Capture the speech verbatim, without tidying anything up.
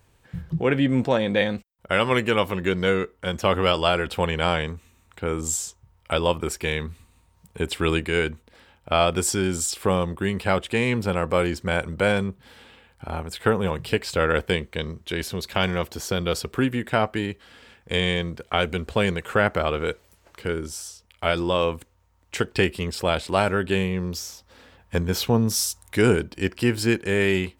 What have you been playing, Dan? All right, I'm going to get off on a good note and talk about Ladder twenty-nine because I love this game. It's really good. Uh, this is from Green Couch Games and our buddies Matt and Ben. Um, it's currently on Kickstarter, I think, and Jason was kind enough to send us a preview copy, and I've been playing the crap out of it because I love trick-taking slash ladder games, and this one's good. It gives it a